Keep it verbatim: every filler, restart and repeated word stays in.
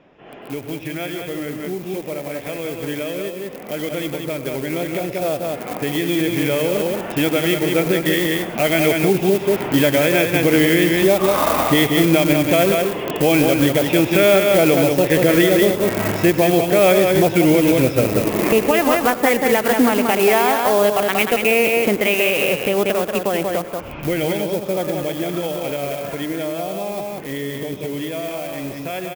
los funcionarios con el curso para manejar los desfibriladores, algo tan importante, porque no alcanza teniendo un desfibrilador, sino también importante que hagan los cursos y la cadena de supervivencia, que es fundamental, con la aplicación cerca, los masajes cardíacos, sepamos cada vez más uruguayos en hacerlo. ¿Cuál va a ser la próxima localidad o departamento que se entregue este otro tipo de esto? Bueno, vamos a estar acompañando a la primera dama eh, con seguridad en Salta.